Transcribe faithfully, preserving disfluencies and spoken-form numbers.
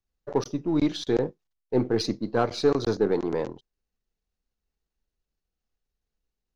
constituir-se en precipitar-se els esdeveniments.